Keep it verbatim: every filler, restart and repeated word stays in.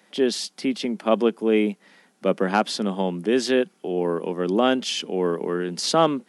just teaching publicly, but perhaps in a home visit or over lunch or, or in some